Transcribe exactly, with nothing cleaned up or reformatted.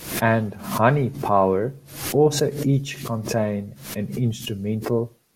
and "Honey Power" also each contain an instrumental